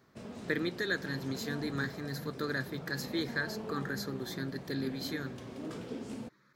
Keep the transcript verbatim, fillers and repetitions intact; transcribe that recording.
Permite la transmisión de imágenes fotográficas fijas con resolución de televisión.